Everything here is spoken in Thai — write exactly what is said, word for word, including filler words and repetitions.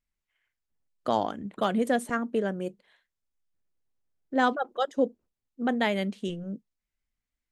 ก่อนก่อนที่จะสร้างพีระมิดแล้วแบบก็ทุบบันไดนั้นทิ้ง